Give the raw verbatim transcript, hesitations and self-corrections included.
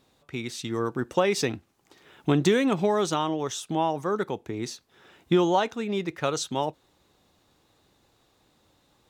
piece you're replacing. When doing a horizontal or small vertical piece, you'll likely need to cut a small